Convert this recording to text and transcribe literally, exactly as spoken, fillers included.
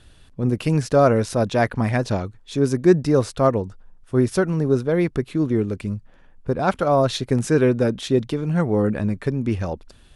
When the king's daughter saw Jack my Hedgehog, she was a good deal startled, for he certainly was very peculiar looking, but after all she considered that she had given her word and it couldn't be helped.